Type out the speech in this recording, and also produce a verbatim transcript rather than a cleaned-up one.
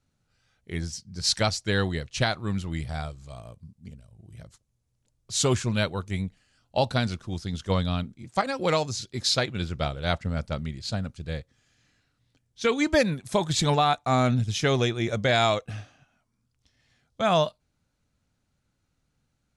is discussed there. We have chat rooms. We have, uh, you know, we have social networking, all kinds of cool things going on. Find out what all this excitement is about at aftermath dot media. Sign up today. So we've been focusing a lot on the show lately about, well,